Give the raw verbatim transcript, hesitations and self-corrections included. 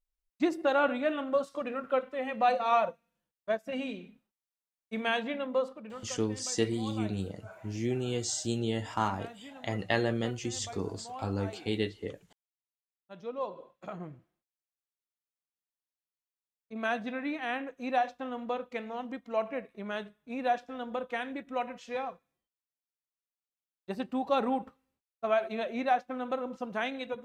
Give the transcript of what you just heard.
जिस तरह real numbers को डिनोट करते हैं बाय आर, वैसे ही इमेजिनरी नंबर्स को डिनोट करते हैं bye City Union, Junior, Senior High and elementary schools are located here. जो लोग imaginary and irrational number cannot be plotted, irrational number can be plotted, Shreya. जैसे टू का रूट, irrational number हम समझाएंगे तो